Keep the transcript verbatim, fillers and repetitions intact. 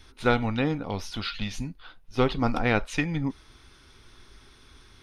Salmonellen auszuschließen, sollte man Eier zehn Minuten